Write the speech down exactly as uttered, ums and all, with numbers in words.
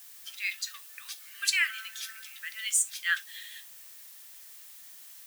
T를 처음으로 호주에 알리는 기획을 마련했습니다.